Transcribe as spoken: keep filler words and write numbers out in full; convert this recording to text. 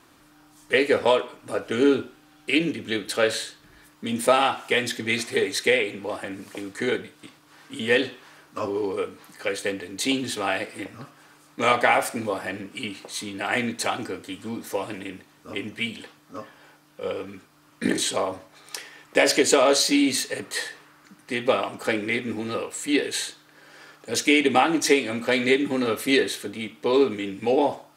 Begge hold var døde, inden de blev tres. Min far ganske vist her i Skagen, hvor han blev kørt ihjel på øh, Christian den tiendes vej en mørk aften, hvor han i sine egne tanker gik ud foran en, en bil. Øhm, så der skal så også siges, at det var omkring nitten firs. Der skete mange ting omkring nitten firs, fordi både min mor